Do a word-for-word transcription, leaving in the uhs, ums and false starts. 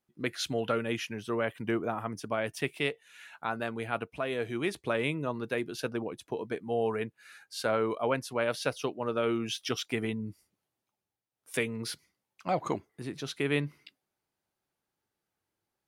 make a small donation. Is there a way I can do it without having to buy a ticket? And then we had a player who is playing on the day but said they wanted to put a bit more in. So I went away. I've set up one of those Just Giving things. Oh, cool. Is it Just Giving?